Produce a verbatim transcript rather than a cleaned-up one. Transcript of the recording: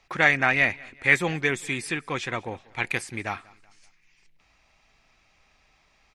우크라이나에 배송될 수 있을 것이라고 밝혔습니다.